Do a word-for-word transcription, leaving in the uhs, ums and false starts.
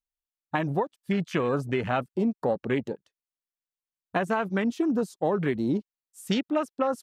and what features they have incorporated. As I have mentioned this already, C plus plus